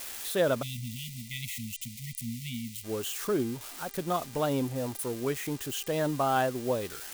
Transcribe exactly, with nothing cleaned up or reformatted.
said about his obligations to drinking Leeds was true, I could not blame him for wishing to stand by the waiter.